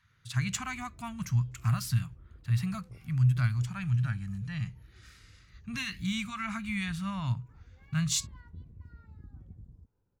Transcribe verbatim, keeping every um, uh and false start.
자기 철학이 확고한 거 조, 알았어요. 자기 생각이 뭔지도 알고 철학이 뭔지도 알겠는데, 근데 이거를 하기 위해서 난 시,